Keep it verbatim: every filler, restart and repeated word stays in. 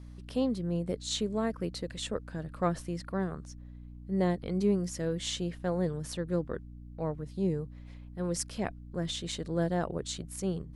It came to me that she likely took a shortcut across these grounds, and that in doing so she fell in with Sir Gilbert, or with you, and was kept lest she should let out what she'd seen.